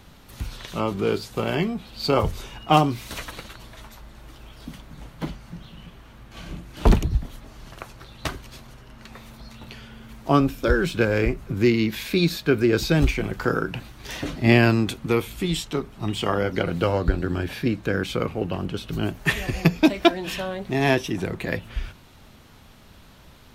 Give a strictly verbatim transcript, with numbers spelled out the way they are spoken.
of this thing. So, um, on Thursday, the Feast of the Ascension occurred. And the Feast of... I'm sorry, I've got a dog under my feet there, so hold on just a minute. Yeah, take her inside. Yeah, she's okay.